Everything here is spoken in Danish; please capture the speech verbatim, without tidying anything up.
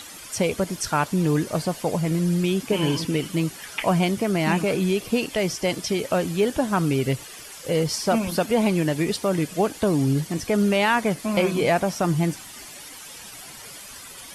taber de tretten nul, og så får han en mega nedsmeltning, og han kan mærke, at I ikke helt er i stand til at hjælpe ham med det. Øh, så, mm. så bliver han jo nervøs for at løbe rundt derude. Han skal mærke, mm. at I er der som hans